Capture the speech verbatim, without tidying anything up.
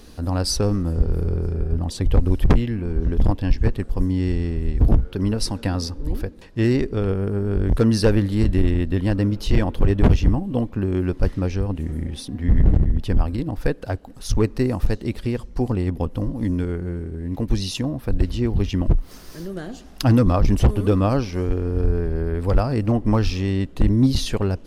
Dans la Somme, euh, dans le secteur d'Hauteville, le, le trente et un juillet et le premier août mille neuf cent quinze, oui. en fait. Et euh, comme ils avaient lié des, des liens d'amitié entre les deux régiments, donc le, le paquet-major du, du huitième Arguin, en fait, a souhaité en fait écrire pour les Bretons une, une composition en fait dédiée au régiment. Un hommage. Un hommage, une sorte mmh. d'hommage, euh, voilà. Et donc moi j'ai été mis sur la